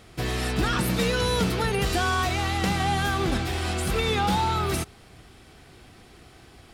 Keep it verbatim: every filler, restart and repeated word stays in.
Нас бьют, мы летаем, смеемся.